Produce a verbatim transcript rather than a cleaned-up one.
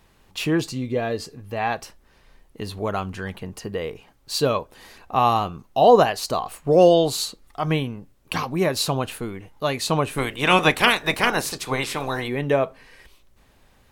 cheers to you guys. That is what I'm drinking today. So, um, all that stuff, rolls. I mean, God, we had so much food, like so much food. You know, the kind, the kind of situation where you end up